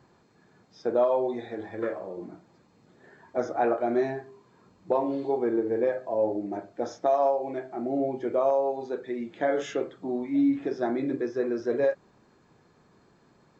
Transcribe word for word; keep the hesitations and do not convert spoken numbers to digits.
صدای هلهله آمد، از علقمه بانگ و ولوله آمد. دستان عمو جدا ز پیکر شد، گویی که زمین به زلزله